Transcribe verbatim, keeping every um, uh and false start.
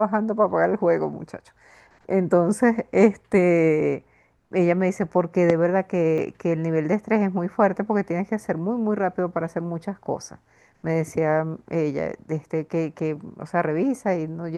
bajando para pagar el juego, muchacho. Entonces, este, ella me dice, porque de verdad que, que el nivel de estrés es muy fuerte porque tienes que ser muy, muy rápido para hacer muchas cosas. Me decía ella, este, que, que, o sea, revisa y no